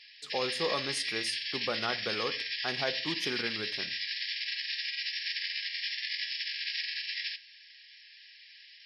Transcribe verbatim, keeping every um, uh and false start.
was also a mistress to Bernard Belot and had two children with him.